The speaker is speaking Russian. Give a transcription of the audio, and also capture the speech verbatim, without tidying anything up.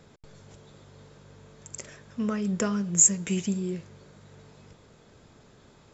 майдан забери